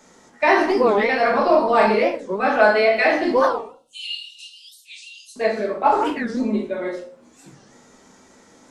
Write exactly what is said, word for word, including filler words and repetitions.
Каждый год, когда работал в лагере, вожатый, я каждый год... Дай своего папу, ты умник, короче.